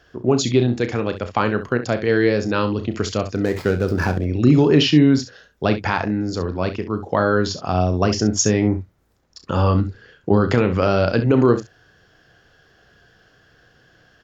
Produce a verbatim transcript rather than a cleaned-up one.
Once you get into kind of like the finer print type areas, now I'm looking for stuff to make sure it doesn't have any legal issues, like patents or like it requires uh, licensing, um, or kind of uh, a number of